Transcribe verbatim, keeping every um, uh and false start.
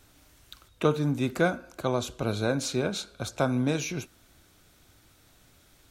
Tot indica que les presències estan més justificades.